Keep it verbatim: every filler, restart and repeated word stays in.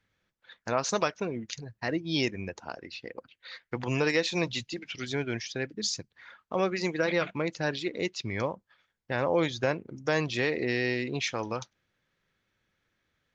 Yani aslında baktığında ülkenin her yerinde tarihi şey var. Ve bunları gerçekten ciddi bir turizme dönüştürebilirsin. Ama bizimkiler yapmayı tercih etmiyor. Yani o yüzden bence e, inşallah